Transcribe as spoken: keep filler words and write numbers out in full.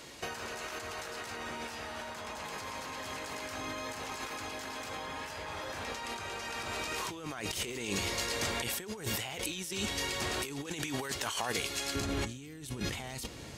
Who am I kidding? If it were that easy, it wouldn't be worth the heartache. Years would pass